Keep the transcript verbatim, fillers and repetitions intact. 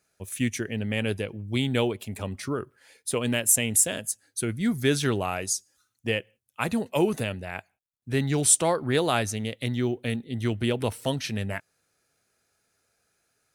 future in a manner that we know it can come true. So in that same sense, so if you visualize that I don't owe them that, then you'll start realizing it and you'll and, and you'll be able to function in that.